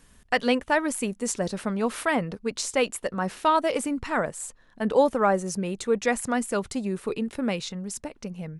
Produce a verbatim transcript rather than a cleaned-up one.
At length I received this letter from your friend, which states that my father is in Paris, and authorizes me to address myself to you for information respecting him.